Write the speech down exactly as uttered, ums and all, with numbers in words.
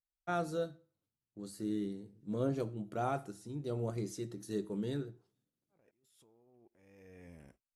casa? Você manja algum prato assim? Tem alguma receita que você recomenda? Cara, eu sou. É...